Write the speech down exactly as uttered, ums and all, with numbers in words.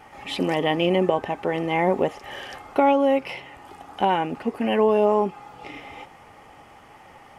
some red onion and bell pepper in there with garlic, um, coconut oil,